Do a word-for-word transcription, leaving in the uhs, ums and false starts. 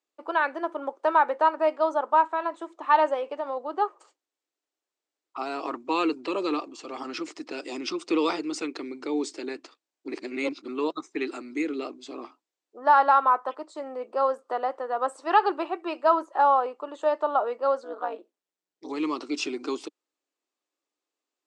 يكون عندنا في المجتمع بتاعنا ده يتجوز أربعة فعلًا، شُفت حالة زي كده موجودة؟ على أربعة للدرجة لأ بصراحة، أنا شُفت ت يعني شُفت لو واحد مثلًا كان متجوّز تلاتة متجنّين، اللي هو قفّل الأمبير لأ بصراحة. لأ، لأ، ما أعتقدش إن يتجوّز تلاتة ده، بس في راجل بيحب يتجوّز آه، كل شوية يطلّق ويتجوّز ويغيّر. هو إيه اللي ما أعتقدش اللي اتجوّز